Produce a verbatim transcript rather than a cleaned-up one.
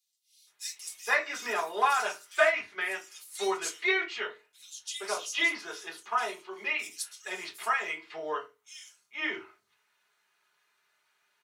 That gives me a lot of faith, man, for the future. Because Jesus is praying for me, and he's praying for you.